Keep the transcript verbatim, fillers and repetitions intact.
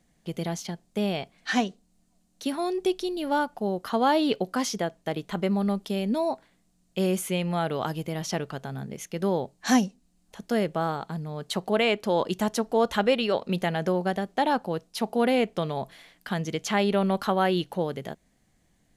げてらっしゃって、はい、基本的にはこう可愛いお菓子だったり食べ物系の エーエスエムアール を上げてらっしゃる方なんですけど、はい、例えばあのチョコレート板チョコを食べるよみたいな動画だったらこうチョコレートの感じで茶色の可愛いコーデだ